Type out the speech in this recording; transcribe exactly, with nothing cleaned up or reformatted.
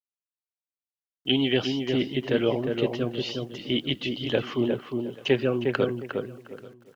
L'université est alors locataire du site et étudie la faune cavernicole.